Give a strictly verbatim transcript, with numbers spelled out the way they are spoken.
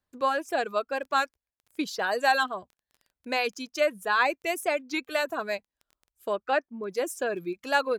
Football सर्व करपांत फिशाल जालां हांव. मॅचीचे जायते सॅट जिखल्यात हांवें, फकत म्हजे सर्व्हीक लागून.